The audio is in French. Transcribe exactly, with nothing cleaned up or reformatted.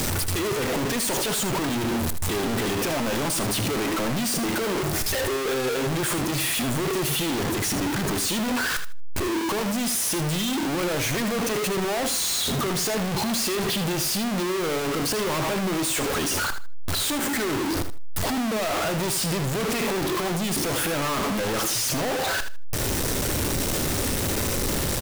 et elle comptait sortir son collier. Et donc elle était en alliance un petit peu avec Candice, mais comme euh, elle voulait voter fille et que c'était plus possible, Candice s'est dit, voilà, je vais voter Clémence, comme ça du coup c'est elle qui décide, et euh, comme ça il n'y aura pas de mauvaise surprise. Sauf que Kumba a décidé de voter contre Candice pour faire un avertissement.